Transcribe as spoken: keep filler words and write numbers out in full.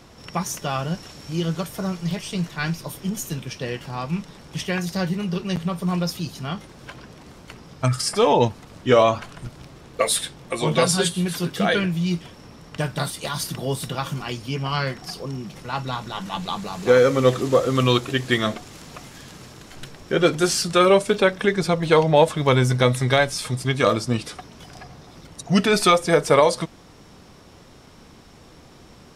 Bastarde, die ihre gottverdammten Hatching-Times auf Instant gestellt haben, die stellen sich da halt hin und drücken den Knopf und haben das Viech, ne? Ach so. Ja. Das, also und dann das halt ist mit so geil. Titeln wie das erste große Drachenei jemals und bla bla bla bla bla bla. Ja, immer noch über immer nur Klickdinger. Ja, das, darauf wird der Klick, das hat mich auch immer aufgeregt bei diesen ganzen Guides. Das funktioniert ja alles nicht. Das Gute ist, du hast dir jetzt herausgefunden,